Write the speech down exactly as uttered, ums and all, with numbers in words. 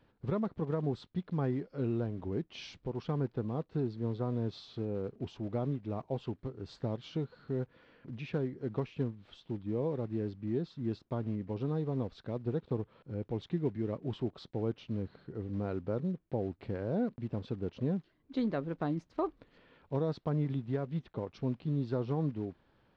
W ramach programu Speak My Language poruszamy tematy związane z usługami dla osób starszych. Dzisiaj gościem w studio Radia S B S jest pani Bożena Iwanowska, dyrektor Polskiego Biura Usług Społecznych w Melbourne, Polcare. Witam serdecznie. Dzień dobry Państwu. Oraz pani Lidia Witko, członkini zarządu